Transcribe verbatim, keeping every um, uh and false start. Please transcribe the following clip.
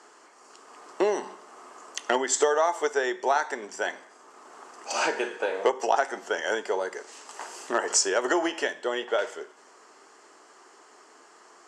Mm. And we start off with a blackened thing. Blackened thing. A blackened thing. I think you'll like it. All right, see. Have a good weekend. Don't eat bad food.